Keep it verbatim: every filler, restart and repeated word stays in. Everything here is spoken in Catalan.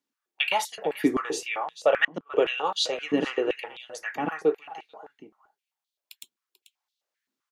Aquesta configuració permet a l'operador seguir darrere de camions de càrrega contínua.